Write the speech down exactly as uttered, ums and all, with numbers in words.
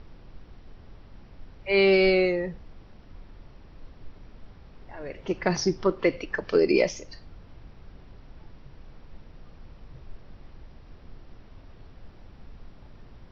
Eh, a ver, ¿qué caso hipotético podría ser?